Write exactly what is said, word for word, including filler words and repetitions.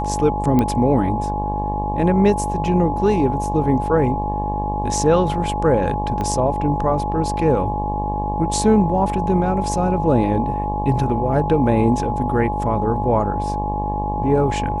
slipped from its moorings, and amidst the general glee of its living freight, the sails were spread to the soft and prosperous gale, which soon wafted them out of sight of land into the wide domains of the great Father of Waters, the ocean.